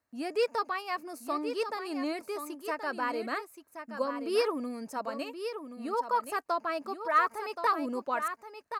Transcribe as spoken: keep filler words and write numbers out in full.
यदि तपाईँ आफ्नो सङ्गीत अनि नृत्य शिक्षाका बारेमा गम्भीर हुनुहुन्छ भने यो कक्षा तपाईँको प्राथमिकता हुनुपर्छ।